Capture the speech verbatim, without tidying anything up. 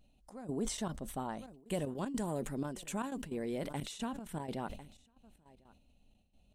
Grow with Shopify. Get a one dollar per month trial period at shopify dot com.